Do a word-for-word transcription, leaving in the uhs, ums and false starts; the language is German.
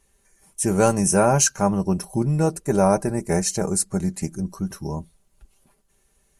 Zur Vernissage kamen rund hundert geladene Gäste aus Politik und Kultur.